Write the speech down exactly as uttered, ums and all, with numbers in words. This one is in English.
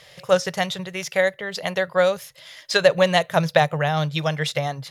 close attention to these characters and their growth so that when that comes back around, you understand